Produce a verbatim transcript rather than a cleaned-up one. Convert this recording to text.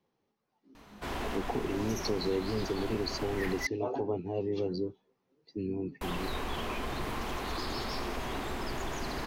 uko imyitozo yagenze muri rusange ndetse no kuba nta bibazo by'imyumvire